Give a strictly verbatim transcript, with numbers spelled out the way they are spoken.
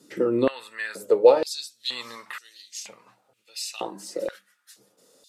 Pernoud means the wisest being in creation, the sun said.